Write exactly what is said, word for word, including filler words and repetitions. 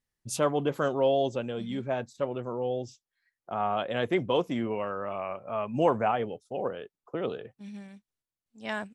several different roles. I know you've had several different roles. Uh, and I think both of you are uh, uh, more valuable for it, clearly. Mm-hmm. Yeah,